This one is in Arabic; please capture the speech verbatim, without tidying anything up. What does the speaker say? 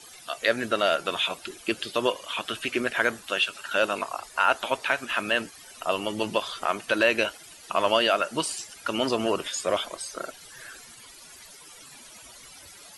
يا ابني ده انا ده انا حط جبت طبق حطيت فيه كميه حاجات انت مش هتتخيلها. انا قعدت احط حاجات من الحمام على المطبخ على التلاجة على ميه على بص، كان منظر مقرف الصراحه. بس